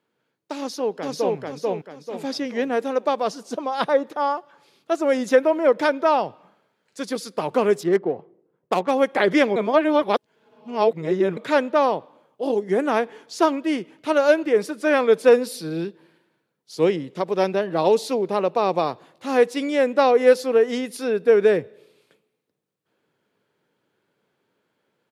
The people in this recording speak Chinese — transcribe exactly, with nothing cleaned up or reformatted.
大受感动，感动，他发现原来他的爸爸是这么爱他，他怎么以前都没有看到？这就是祷告的结果。祷告会改变我们，好看到哦，原来上帝他的恩典是这样的真实。所以他不单单饶恕他的爸爸，他还经验到耶稣的医治，对不对？